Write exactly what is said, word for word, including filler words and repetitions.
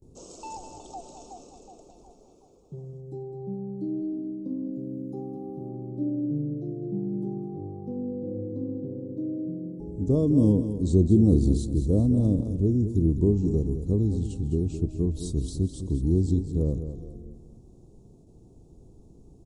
Davno za gimnazijske dana reditelju Božidaru Kaleziću beše profesor srpskog jezika